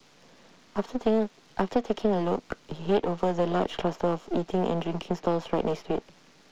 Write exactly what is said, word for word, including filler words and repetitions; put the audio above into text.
After taking, after taking A look he headed over the large cluster of eating and drinking stalls right next to IT